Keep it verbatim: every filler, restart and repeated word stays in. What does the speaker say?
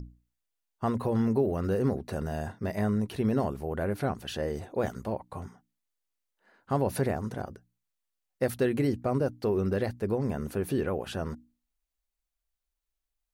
Han kom gående emot henne med en kriminalvårdare framför sig och en bakom. Han var förändrad. Efter gripandet och under rättegången för fyra år sedan